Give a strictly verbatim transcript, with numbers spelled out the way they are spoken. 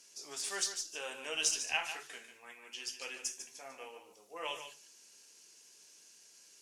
It was first uh, noticed in African languages, but it's been found all over the world.